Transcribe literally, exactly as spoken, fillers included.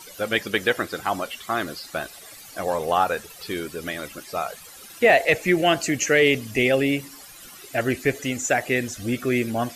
That makes a big difference in how much time is spent or allotted to the management side. Yeah, if you want to trade daily, every fifteen seconds, weekly, monthly,